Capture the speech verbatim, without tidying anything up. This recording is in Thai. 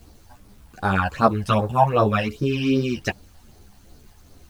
อ่าทำจองห้องเราไว้ที่